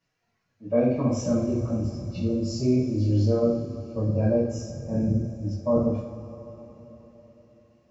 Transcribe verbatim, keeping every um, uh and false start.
Vaikom Assembly constituency is reserved for delegates and is part of